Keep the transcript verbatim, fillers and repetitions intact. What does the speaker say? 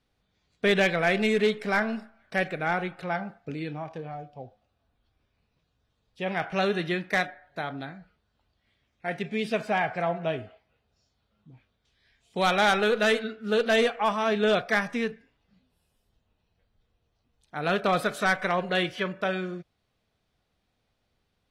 Bây giờ cái này ri khăn cái cái đá ri khăn bì nó thứ hai thục chẳng à pleu thì dương cắt tạm ná hai thì pi sắp xa cái đông đầy và là lỡ đây lỡ đây oi lỡ cả tiết à lỡ to sắp xa cái đông đầy trong tư